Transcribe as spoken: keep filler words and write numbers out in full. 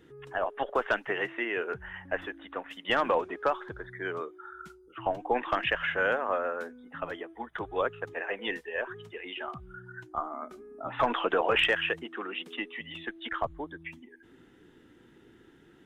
Alors pourquoi s'intéresser euh, à ce petit amphibien? Bah, au départ, c'est parce que euh, je rencontre un chercheur euh, qui travaille à Boultaubois, qui s'appelle Rémi Elder, qui dirige un, un, un centre de recherche éthologique qui étudie ce petit crapaud depuis